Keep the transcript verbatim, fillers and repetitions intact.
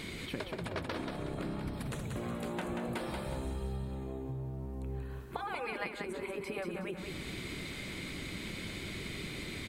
Check, check, check. Following the elections in Haiti over the week.